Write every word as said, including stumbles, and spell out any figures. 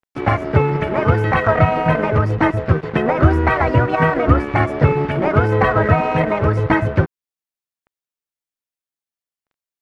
Me gusta correr, me gustas tú. Me gusta la lluvia, me gustas tú. Me gusta volver, me gustas tú.